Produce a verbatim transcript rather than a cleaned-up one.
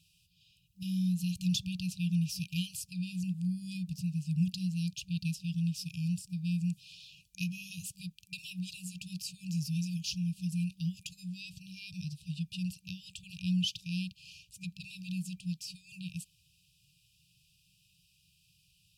Äh, sagt dann später, es wäre nicht so ernst gewesen wohl, beziehungsweise die Mutter sagt später, es wäre nicht so ernst gewesen. Aber es gibt immer wieder Situationen, sie soll sich auch schon mal vor sein Auto geworfen haben, also vor Jüppchens Auto in einem Streit. Es gibt immer wieder Situationen, die es